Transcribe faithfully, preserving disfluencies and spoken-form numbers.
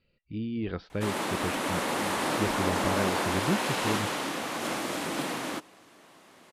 и расставить все точки. Если вам понравился ведущий, то